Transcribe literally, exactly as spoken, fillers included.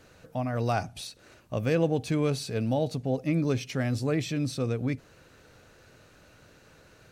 on our laps, available to us in multiple English translations so that we